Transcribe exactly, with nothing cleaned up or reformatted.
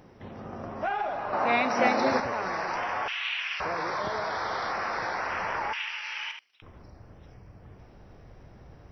Game changing time.